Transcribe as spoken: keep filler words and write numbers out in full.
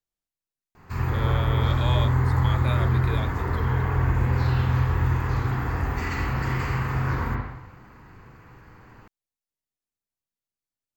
اه آه، سمعتها قبل كده على التيك توك.